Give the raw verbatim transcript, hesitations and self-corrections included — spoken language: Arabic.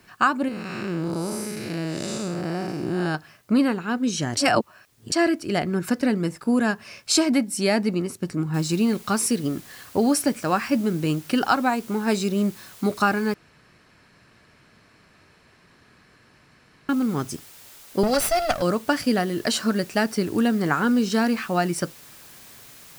عبر من العام الجاري. أشارت إلى أن الفترة المذكورة شهدت زيادة بنسبة المهاجرين القاصرين، ووصلت لواحد من بين كل أربعة مهاجرين مقارنة العام الماضي. ووصل أوروبا خلال الأشهر الثلاثة الأولى من العام الجاري حوالي